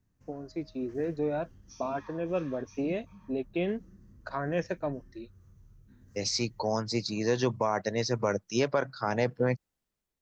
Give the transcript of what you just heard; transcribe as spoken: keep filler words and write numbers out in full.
कौन सी चीज है जो यार बांटने पर बढ़ती है लेकिन खाने से कम होती है? ऐसी कौन सी चीज है जो बांटने से बढ़ती है पर खाने पे